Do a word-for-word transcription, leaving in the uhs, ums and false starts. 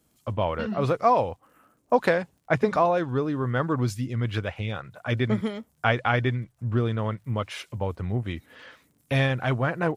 about it. Mm-hmm. I was like, oh, okay. I think all I really remembered was the image of the hand. I didn't, mm-hmm. I, I didn't really know much about the movie. And I went and I,